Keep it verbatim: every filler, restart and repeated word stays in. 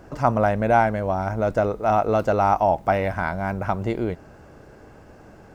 ทำอะไรไม่ได้ไหมวะเราจะเราจะลาออกไปหางานทำที่อื่น